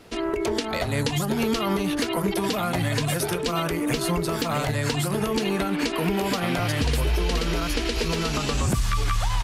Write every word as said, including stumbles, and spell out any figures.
A ella le gusta mi mami con tu body. Este party es un safari. Todos miran cómo bailas. Por tu andas, no, no, no, no.